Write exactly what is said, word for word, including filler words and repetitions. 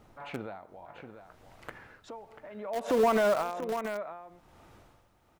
capture that water. So, and you also want to uh, want to um,